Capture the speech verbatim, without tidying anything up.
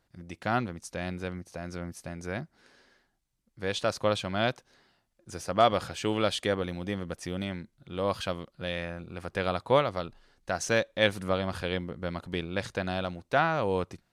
דיקן, ומצטיין זה, ומצטיין זה, ומצטיין זה. ויש את האסכולה שאומרת, זה סבבה, חשוב להשקיע בלימודים ובציונים, לא עכשיו לוותר על הכל, אבל תעשה אלף דברים אחרים במקביל. לך תנהל עמותה, או